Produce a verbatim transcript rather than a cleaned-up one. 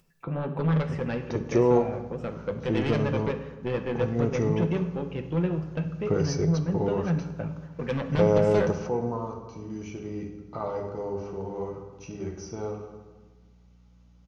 ¿Cómo, cómo reaccionáis frente a Yo, esa cosa? Que te sí, digan yo de no, repente, de- de- con después de mucho mucho, tiempo que tú le gustaste en press algún momento de la export. amistad. Porque no, no Uh, the empezó. format, usually I go for G X L.